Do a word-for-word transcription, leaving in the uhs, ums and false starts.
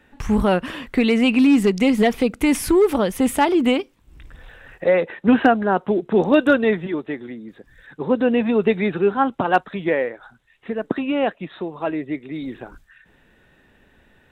pour euh, que les églises désaffectées s'ouvrent. C'est ça l'idée? Et nous sommes là pour, pour redonner vie aux églises. Redonner vie aux églises rurales par la prière. C'est la prière qui sauvera les églises.